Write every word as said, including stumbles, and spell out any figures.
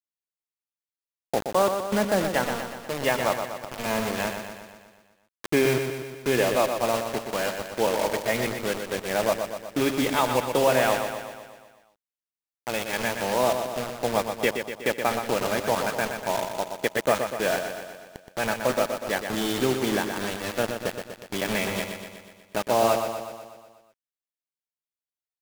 ผมก็น่าจะยังยังแบบงานอยู่นะคือคือเดี๋ยวแบบพอเราถูกหวยเรากลัวเอาไปใช้เงินเพลินอะไรอย่างเงี้ยแล้วแบบรู้ทีเอาหมดตัวแล้วอะไรอย่างเงี้ยนะผมก็คงแบบเก็บเก็บบางส่วนเอาไว้ก่อนแล้วกันขอเก็บไว้ก่อนเผื่ออนาคตแบบอยากมีลูกมีหลานอะไรเงี้ยก็จะเลี้ยงอะไรเงี้ยแล้วก็